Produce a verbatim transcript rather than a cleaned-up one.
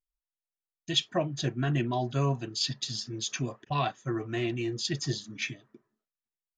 This prompted many Moldovan citizens to apply for Romanian citizenship.